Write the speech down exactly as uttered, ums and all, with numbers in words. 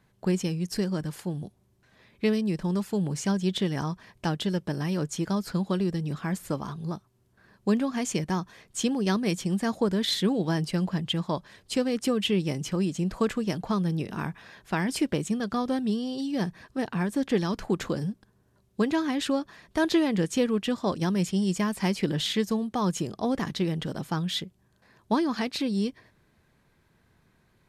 归结于罪恶的父母，认为女童的父母消极治疗导致了本来有极高存活率的女孩死亡了。文中还写道，其母杨美琴在获得十五万捐款之后，却为救治眼球已经脱出眼眶的女儿，反而去北京的高端民营医院为儿子治疗兔唇。文章还说，当志愿者介入之后，杨美琴一家采取了失踪、报警、殴打志愿者的方式。网友还质疑，